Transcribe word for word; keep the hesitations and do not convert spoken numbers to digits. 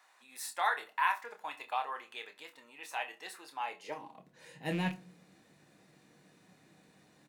You started after the point that God already gave a gift, and you decided this was my job. And that